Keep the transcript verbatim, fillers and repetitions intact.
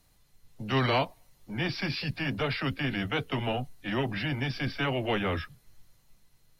De là, nécessité d'acheter les vêtements et objets nécessaires au voyage.